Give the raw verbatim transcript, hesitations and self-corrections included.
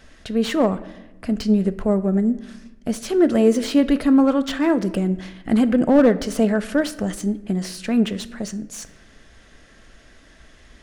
To be sure," continued the poor woman, as timidly as if she had become a little child again, and had been ordered to say her first lesson in a stranger's presence.